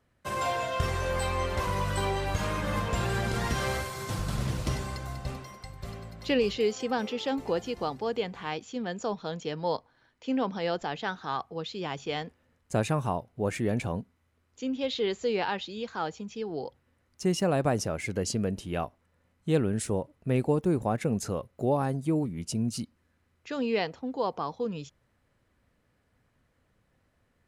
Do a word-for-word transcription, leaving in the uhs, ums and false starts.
这里是希望之声国际广播电台新闻纵横节目，听众朋友早上好，我是雅贤。早上好，我是袁成。今天是四月二十一号星期五。接下来半小时的新闻提要：耶伦说，美国对华政策国安优于经济；众议院通过保护女性。